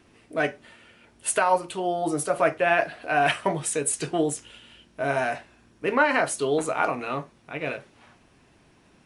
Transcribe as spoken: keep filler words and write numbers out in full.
like styles of tools and stuff like that. Uh, I almost said stools. Uh, they might have stools. I don't know. I gotta